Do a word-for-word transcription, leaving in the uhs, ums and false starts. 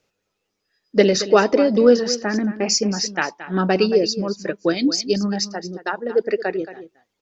De les quatre, dues estan en pèssim estat, amb avaries molt freqüents i en un estat notable de precarietat.